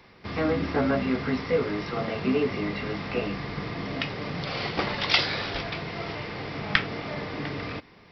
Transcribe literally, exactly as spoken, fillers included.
Killing some of your pursuers will make it easier to escape.